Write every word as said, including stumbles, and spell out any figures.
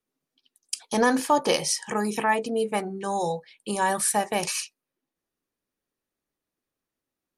Yn anffodus, roedd rhaid i mi fynd nôl i ailsefyll.